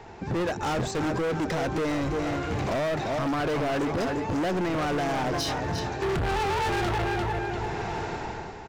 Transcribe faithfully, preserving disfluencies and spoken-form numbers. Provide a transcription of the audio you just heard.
फिर आप सभी को दिखाते हैं और हमारे गाड़ी पे लगने वाला है आज।